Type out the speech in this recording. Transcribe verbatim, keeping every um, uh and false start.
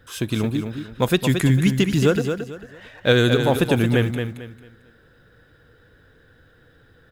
Pour ceux qui l'ont vu. En fait, il n'y a eu que huit épisodes. Euh, en fait, il y en a eu même...